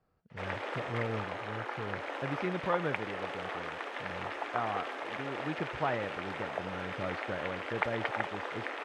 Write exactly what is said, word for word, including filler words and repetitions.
Yeah, kept rolling. Very cool. Have you seen the promo video they've done for it? No. Uh, we, we could play it, but we get demonetized straight away. So basically just, it's